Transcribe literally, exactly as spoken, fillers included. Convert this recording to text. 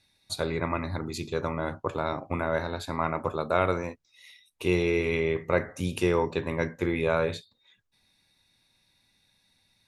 salir a manejar bicicleta una vez por la, una vez a la semana por la tarde, que practique o que tenga actividades